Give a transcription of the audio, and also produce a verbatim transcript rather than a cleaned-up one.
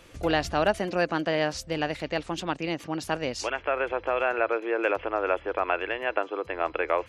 Hasta ahora, centro de pantallas de la D G T, Alfonso Martínez. Buenas tardes. Buenas tardes. Hasta ahora en la red vial de la zona de la Sierra Madrileña tan solo tengan precaución